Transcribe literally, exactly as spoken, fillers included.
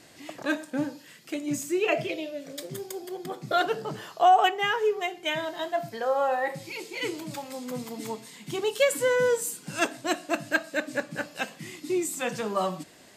Can you see? I can't even. Oh, now he went down on the floor. Give me kisses. He's such a love.